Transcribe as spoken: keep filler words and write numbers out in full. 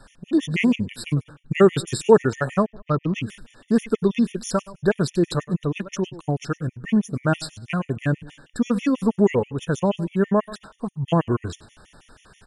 These delusions and nervous disorders are helped by belief. If the belief itself devastates our intellectual culture and brings the masses down again to a view of the world which has all the earmarks of barbarism.